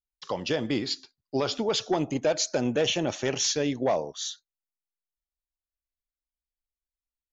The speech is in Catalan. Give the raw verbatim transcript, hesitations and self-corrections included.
Com ja hem vist, les dues quantitats tendeixen a fer-se iguals.